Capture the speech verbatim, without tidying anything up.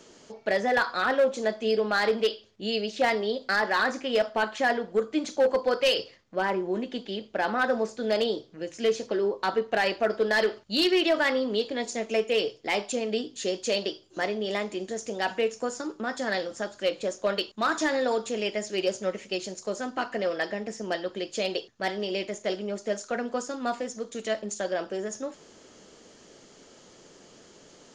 ప్రజల ఆలోచన తీరు మారింది. ఈ విషయాన్ని ఆ రాజకీయ పక్షాలు గుర్తించుకోకపోతే వారి ఉనికికి ప్రమాదం వస్తుందని విశ్లేషకులు అభిప్రాయపడుతున్నారు. ఈ వీడియో గానీ మీకు నచ్చినట్లయితే లైక్ చేయండి, షేర్ చేయండి. మరిన్ని ఇలాంటి ఇంట్రెస్టింగ్ అప్డేట్స్ కోసం మా ఛానల్ ను సబ్స్క్రైబ్ చేసుకోండి. మా ఛానల్ లో వచ్చే లేటెస్ట్ వీడియోస్ నోటిఫికేషన్స్ కోసం పక్కనే ఉన్న గంట సింబల్ ను క్లిక్ చేయండి. మరిన్ని లేటెస్ట్ తెలుగు న్యూస్ తెలుసుకోవడం కోసం మా ఫేస్బుక్, ట్విట్టర్, ఇన్స్టాగ్రామ్ పేజెస్ ను